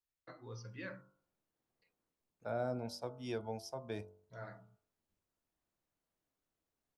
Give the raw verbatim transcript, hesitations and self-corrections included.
Lagoa, sabia? Ah, não sabia, bom saber. Ah,